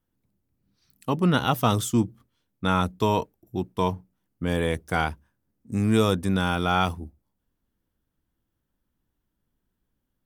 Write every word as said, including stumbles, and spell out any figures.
Ọbụna afang sup na-atọ ụtọ mere ka nri ọdịnala ahụ